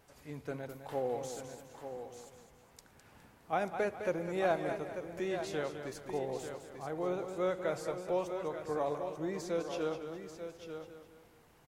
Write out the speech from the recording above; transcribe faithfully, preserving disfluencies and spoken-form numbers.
internet course. I am Petteri Niemi, the teacher of this course. I work as a postdoctoral researcher